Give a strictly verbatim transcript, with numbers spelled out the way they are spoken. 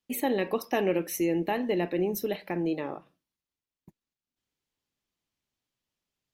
Se localiza en la costa noroccidental de la península escandinava.